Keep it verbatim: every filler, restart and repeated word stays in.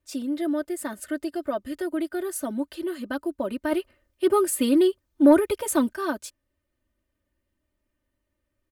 ଚୀନରେ ମୋତେ ସାଂସ୍କୃତିକ ପ୍ରଭେଦଗୁଡ଼ିକର ସମ୍ମୁଖୀନ ହେବାକୁ ପଡ଼ିପାରେ ଏବଂ ସେ ନେଇ ମୋର ଟିକେ ଶଙ୍କା ଅଛି।